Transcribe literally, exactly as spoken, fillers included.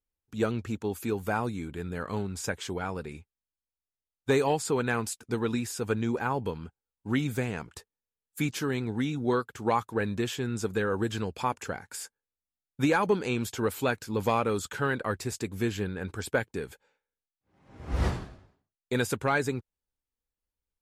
young people feel valued in their own sexuality. They also announced the release of a new album, Revamped, featuring reworked rock renditions of their original pop tracks. The album aims to reflect Lovato's current artistic vision and perspective. In a surprising